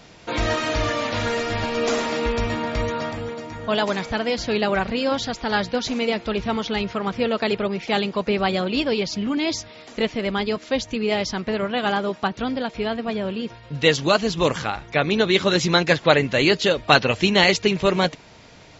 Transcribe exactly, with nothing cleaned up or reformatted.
Hola, buenas tardes. Soy Laura Ríos. Hasta las dos y media actualizamos la información local y provincial en COPE Valladolid. Hoy es lunes, trece de mayo, festividad de San Pedro Regalado, patrón de la ciudad de Valladolid. Desguaces Borja, Camino Viejo de Simancas cuarenta y ocho, patrocina este informativo.